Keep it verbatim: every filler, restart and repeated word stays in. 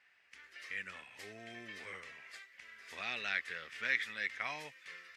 in the whole world, who I like to affectionately call